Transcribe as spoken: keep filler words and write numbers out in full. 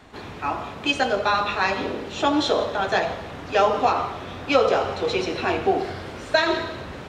好，第三个八拍，双手搭在腰胯，右脚左斜斜踏一步，三